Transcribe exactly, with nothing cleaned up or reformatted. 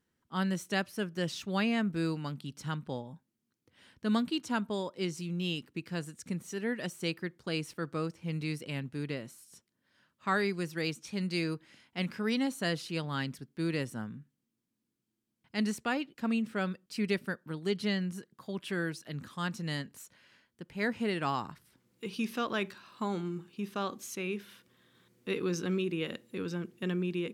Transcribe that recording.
on the steps of the Swayambhu Monkey Temple. The Monkey Temple is unique because it's considered a sacred place for both Hindus and Buddhists. Hari was raised Hindu, and Karina says she aligns with Buddhism. And despite coming from two different religions, cultures, and continents, the pair hit it off. He felt like home. He felt safe. It was immediate. It was an, an immediate